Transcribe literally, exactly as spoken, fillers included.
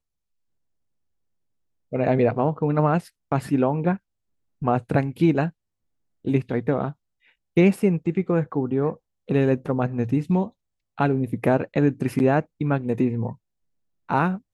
Bueno, ah, mira, vamos con una más facilonga, más tranquila. Listo, ahí te va. ¿Qué científico descubrió el electromagnetismo al unificar electricidad y magnetismo? A.